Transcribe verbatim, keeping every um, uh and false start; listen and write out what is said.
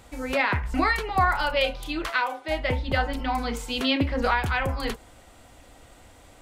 reacts. I'm wearing more of a cute outfit that he doesn't normally see me in because I, I don't really